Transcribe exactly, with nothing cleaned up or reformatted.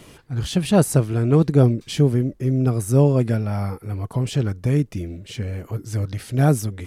אני חושב שהסבלנות גם, שוב, אם, אם נחזור רגע למקום של הדייטים, שזה עוד לפני הזוגיות,